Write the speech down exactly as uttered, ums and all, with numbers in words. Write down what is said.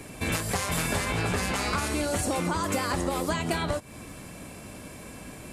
Our mutual apologize for lack of a